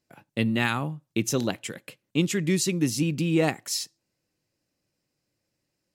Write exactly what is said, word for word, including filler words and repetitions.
And now it's electric. Introducing the Z D X.